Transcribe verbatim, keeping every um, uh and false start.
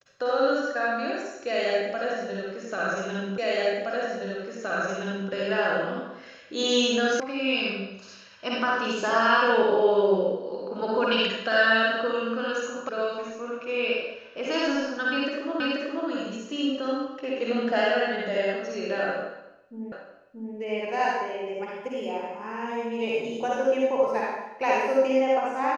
Todos los cambios que hay a comparación de lo que estaba haciendo, en- que hay a comparación de lo que estaba haciendo en un pregrado, ¿no? Y no sé qué empatizar o, o, o como conectar con, con los profes, porque es eso, es un ambiente como, ambiente como muy distinto que, que nunca realmente había considerado. Mm, mm, De verdad, de, de maestría. Ay, mire, ¿y cuánto tiempo? O sea, claro, eso tiene que pasar.